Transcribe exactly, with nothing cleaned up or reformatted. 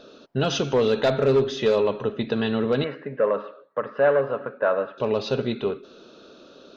No suposa cap reducció de l'aprofitament urbanístic de les parcel·les afectades per la servitud.